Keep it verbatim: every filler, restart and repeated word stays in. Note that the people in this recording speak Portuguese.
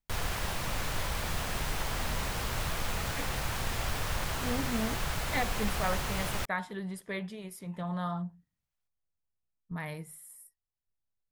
Uhum. É, porque eles falam que tem essa taxa do desperdício, então não. Mas